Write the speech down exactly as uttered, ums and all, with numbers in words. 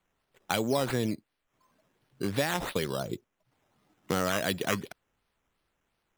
I wasn't vastly right. All right, I, I